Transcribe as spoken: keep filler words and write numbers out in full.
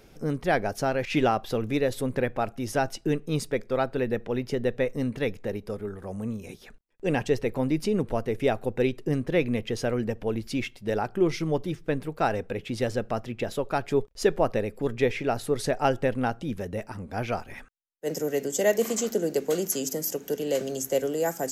întreaga țară și la absolvire sunt repartizați în inspectoratele de poliție de pe întreg teritoriul României. În aceste condiții nu poate fi acoperit întreg necesarul de polițiști de la Cluj, motiv pentru care, precizează Patricia Socaciu, se poate recurge și la surse alternative de angajare. Pentru reducerea deficitului de polițiști în structurile Ministerului Afacerilor